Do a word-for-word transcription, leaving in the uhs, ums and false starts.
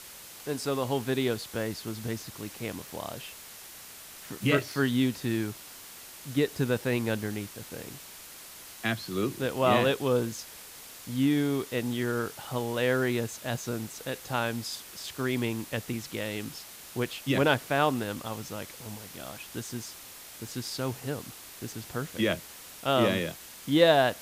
And so the whole video space was basically camouflage for, yes. for, for you to get to the thing underneath the thing. Absolutely. That while yeah. it was you and your hilarious essence at times screaming at these games, which yeah. when I found them, I was like, oh my gosh, this is this is so him. This is perfect. Yeah. Um, yeah, yeah. Yeah,